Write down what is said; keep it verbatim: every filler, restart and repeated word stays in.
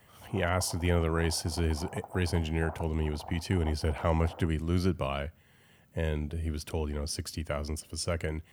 he asked at the end of the race, his, his race engineer told him he was P two, and he said, how much do we lose it by? And he was told, you know, sixty thousandths of a second.